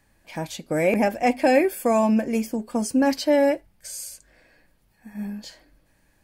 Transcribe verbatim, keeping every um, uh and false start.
category. We have Echo from Lethal Cosmetics, and